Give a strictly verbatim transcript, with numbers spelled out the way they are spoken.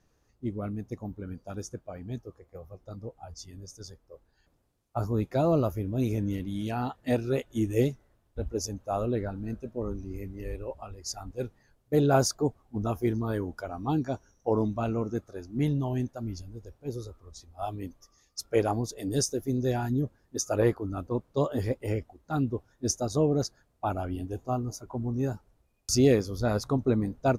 igualmente complementar este pavimento que quedó faltando allí en este sector. Adjudicado a la firma de ingeniería R y D, representado legalmente por el ingeniero Alexander Velasco, una firma de Bucaramanga, por un valor de tres mil noventa millones de pesos aproximadamente. Esperamos en este fin de año estar ejecutando, ejecutando estas obras para bien de toda nuestra comunidad. Así es, o sea, es complementar